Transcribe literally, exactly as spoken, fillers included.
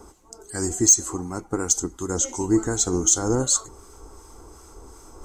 Edifici format per estructures cúbiques adossades que presenten planta baixa i pis.